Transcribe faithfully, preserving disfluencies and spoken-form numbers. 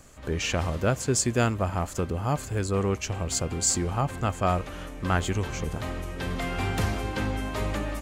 به شهادت رسیدن و هفتاد و هفت هزار و چهارصد و سی و هفت نفر مجروح شدند.